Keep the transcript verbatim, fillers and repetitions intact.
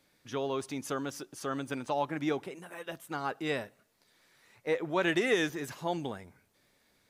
Joel Osteen sermons, sermons and it's all going to be okay. No, that, that's not it. it. What it is is humbling.